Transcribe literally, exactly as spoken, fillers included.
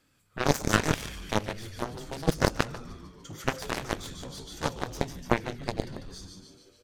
To flex